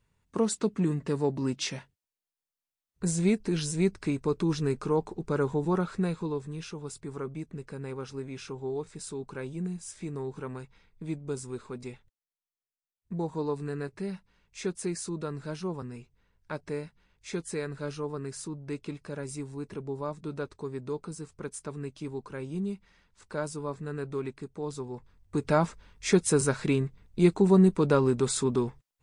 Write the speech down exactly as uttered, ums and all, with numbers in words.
Просто плюньте в обличчя. Звідти ж звідки й потужний крок у переговорах найголовнішого співробітника найважливішого офісу України з фіно-уграми від безвиході. Бо головне не те, що цей суд ангажований, а те, що цей ангажований суд декілька разів витребував додаткові докази в представників Україні, вказував на недоліки позову, питав, що це за хрінь, яку вони подали до суду.